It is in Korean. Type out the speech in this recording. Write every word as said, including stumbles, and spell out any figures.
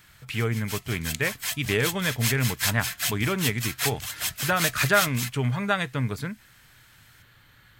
비어있는 것도 있는데 이 내역은 왜 공개를 못하냐 뭐 이런 얘기도 있고 그다음에 가장 좀 황당했던 것은